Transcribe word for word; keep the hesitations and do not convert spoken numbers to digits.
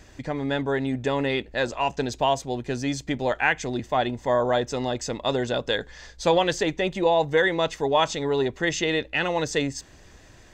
become a member and you donate as often as possible, because these people are actually fighting for our rights, unlike some others out there. So I want to say thank you all very much for watching. I really appreciate it. And I want to say